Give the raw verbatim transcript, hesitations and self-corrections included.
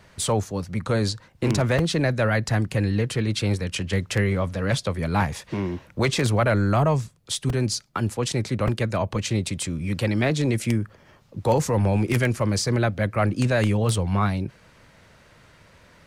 so forth, because mm. intervention at the right time can literally change the trajectory of the rest of your life, mm. which is what a lot of students unfortunately don't get the opportunity to. You can imagine if you go from home, even from a similar background, either yours or mine,